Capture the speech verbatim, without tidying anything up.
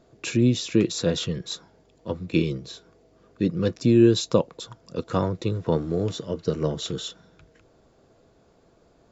three straight sessions of gains with materials stocks accounting for most of the losses